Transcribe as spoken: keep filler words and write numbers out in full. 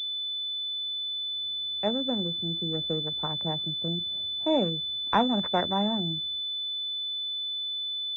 Ever been listening to your favorite podcast and think, hey, I want to start my own?